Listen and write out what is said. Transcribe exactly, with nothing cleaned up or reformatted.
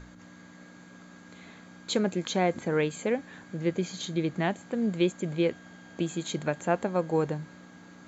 Чем отличается Racer в две тысячи девятнадцатом двести две тысячи двадцатого года?